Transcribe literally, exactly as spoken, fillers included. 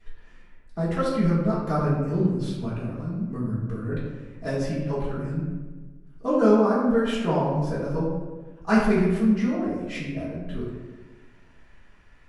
"I trust you have not got an illness, my darling," murmured Bernard, as he helped her in. "Oh, no, I am very strong," said Ethel. "I fainted from joy," she added to it.